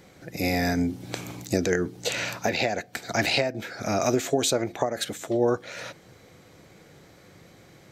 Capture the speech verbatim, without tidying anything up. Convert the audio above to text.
and you know, they're I've had a, I've had uh, other four seven products before.